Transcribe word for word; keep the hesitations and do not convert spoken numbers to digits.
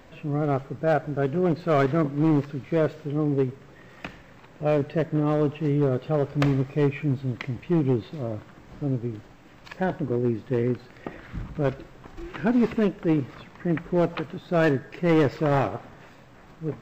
right off the bat, and by doing so, I don't mean to suggest that only biotechnology, uh, telecommunications, and computers are going to be patentable these days. But how do you think the Supreme Court that decided K S R would